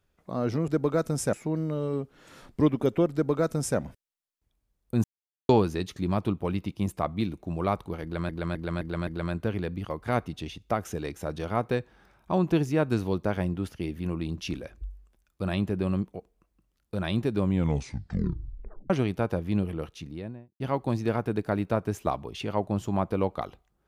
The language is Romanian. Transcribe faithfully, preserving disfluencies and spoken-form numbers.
A ajuns de băgat în seamă. Sunt uh, producători de băgat în seamă. În douăzeci, climatul politic instabil, cumulat cu reglementările birocratice și taxele exagerate, au întârziat dezvoltarea industriei vinului în Chile. Înainte de, un, înainte de o mie nouă sute, majoritatea vinurilor chiliene erau considerate de calitate slabă și erau consumate local.